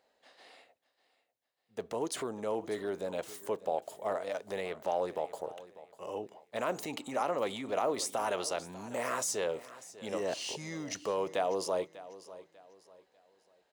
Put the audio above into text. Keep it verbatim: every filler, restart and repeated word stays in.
The boats were no bigger than a football or than a volleyball court. Oh. And I'm thinking, you know, I don't know about you, but I always thought it was a massive, you know, yeah. huge boat that was like